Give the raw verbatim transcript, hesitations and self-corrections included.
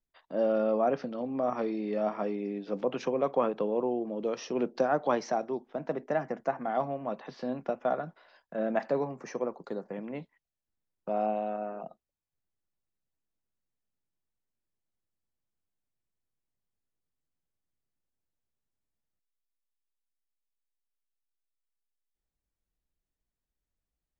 آه، وعارف ان هم هي هيظبطوا شغلك وهيطوروا موضوع الشغل بتاعك وهيساعدوك، فانت بالتالي هترتاح معاهم وهتحس ان انت فعلا آه، محتاجهم في شغلك وكده، فاهمني؟ ف